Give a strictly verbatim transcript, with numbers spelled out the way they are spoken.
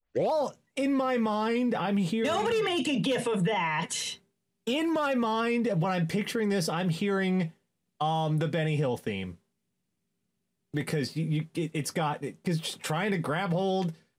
Well, in my mind, I'm hearing... Nobody make a gif of that. In my mind, when I'm picturing this, I'm hearing um, the Benny Hill theme. Because you, you, it, it's got... Because just trying to grab hold